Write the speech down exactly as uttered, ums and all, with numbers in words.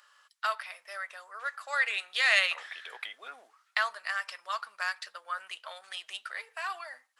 Okay, there we go. We're recording. Yay! Okie dokie, woo! Eldon Akin, welcome back to the one, the only, the Grave Hour.